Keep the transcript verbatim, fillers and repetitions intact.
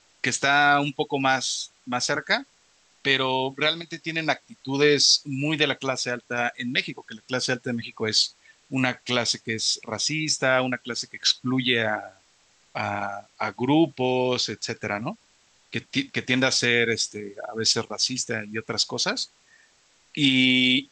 que está un poco más, más cerca, pero realmente tienen actitudes muy de la clase alta en México, que la clase alta de México es una clase que es racista, una clase que excluye a, a- a grupos, etcétera, ¿no? Que, ti- que tiende a ser este, a veces racista y otras cosas. Y,